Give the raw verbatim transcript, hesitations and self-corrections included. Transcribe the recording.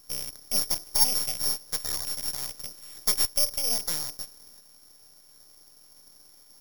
is the focus of our society. But speaking about